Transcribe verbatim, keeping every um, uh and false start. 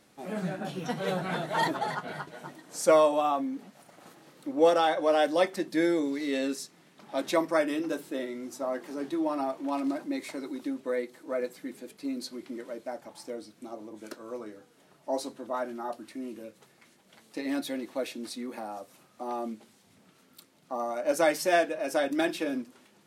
So um, what I what I'd like to do is uh, jump right into things because uh, I do want to want to make sure that we do break right at three fifteen so we can get right back upstairs, if not a little bit earlier. Also provide an opportunity to to answer any questions you have. Um, uh, as I said, as I had mentioned,